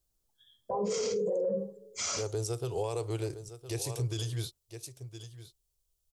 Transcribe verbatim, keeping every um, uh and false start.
Ben çok izledim. Ya ben zaten o ara böyle gerçekten deli gibi gerçekten deli gibi